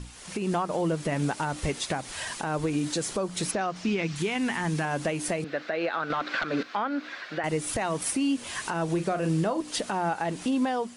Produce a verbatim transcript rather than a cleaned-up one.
Not all of them are pitched up. Uh, we just spoke to Cell C again, and uh, they saying that they are not coming on. That is Cell C. Uh, we got a note, uh, an email